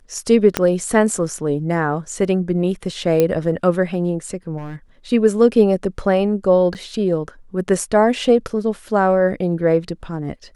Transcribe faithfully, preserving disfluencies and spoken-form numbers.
Stupidly, senselessly, now, sitting beneath the shade of an overhanging sycamore, she was looking at the plain gold shield, with the star-shaped little flower engraved upon it.